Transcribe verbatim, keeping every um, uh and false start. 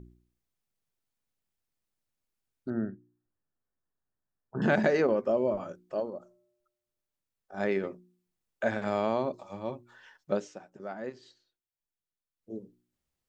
إمم. أيوه طبعًا، طبعًا. أيوه. آه، آه. بس هتبقى عايش إمم.